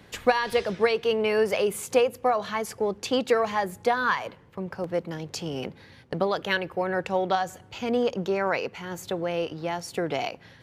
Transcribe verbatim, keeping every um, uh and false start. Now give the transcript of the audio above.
Tragic breaking news. A Statesboro High School teacher has died from COVID nineteen. The Bullitt County coroner told us Penny Gary passed away yesterday.